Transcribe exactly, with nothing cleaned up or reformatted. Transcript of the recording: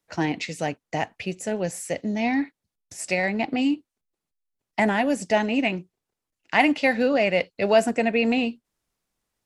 client, she's like, that pizza was sitting there staring at me and I was done eating. I didn't care who ate it. It wasn't going to be me.